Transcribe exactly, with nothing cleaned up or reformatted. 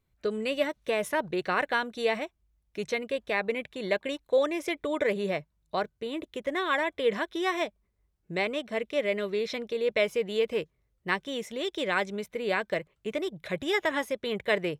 तुमने यह कैसा बेकार काम किया है? किचन के कैबिनेट की लकड़ी कोने से टूट रही है और पेंट कितना आड़ा टेढ़ा किया है। मैंने घर के रेनोवेशन के लिए पैसे दिए थे, ना कि इसलिए कि राजमिस्त्री आकर इतनी घटिया तरह से पेंट कर दे!